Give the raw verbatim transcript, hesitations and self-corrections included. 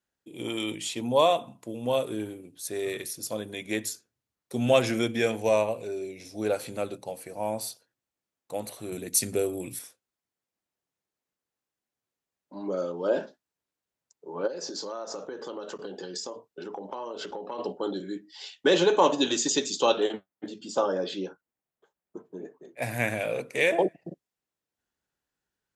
Euh, chez moi, pour moi, euh, c'est, ce sont les Nuggets que moi je veux bien voir euh, jouer la finale de conférence contre les Timberwolves. Bah, ouais, ouais, ce sera, ça peut être un match-up intéressant. Je comprends, je comprends ton point de vue. Mais je n'ai pas envie de laisser cette histoire de M V P sans réagir. Ok.